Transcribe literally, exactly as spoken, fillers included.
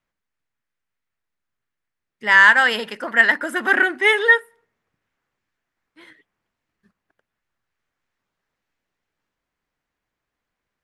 Claro, y hay que comprar las cosas para romperlas.